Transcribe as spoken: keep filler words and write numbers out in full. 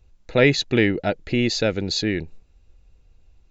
Place Blue at P seven soon.